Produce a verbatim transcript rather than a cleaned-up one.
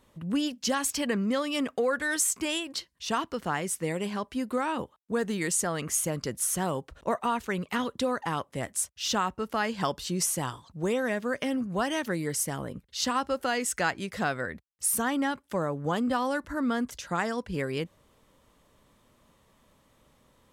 We just hit a million orders stage? Shopify's there to help you grow. Whether you're selling scented soap or offering outdoor outfits, Shopify helps you sell. Wherever and whatever you're selling, Shopify's got you covered. Sign up for a one dollar per month trial period